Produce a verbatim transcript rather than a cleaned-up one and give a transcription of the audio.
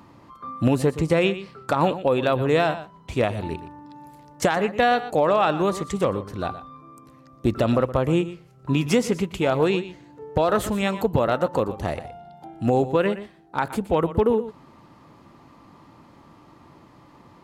मु सेठी जाई काहू ओइला भलिया ठिया हेली। चारिटा कल आलुओ सेठी जळुथिला। पीताम्बर पाढ़ी निजे सेठी ठिया होई परशुणिया को बराद करुथाए। मो उपरे आखि पड़ू पड़ू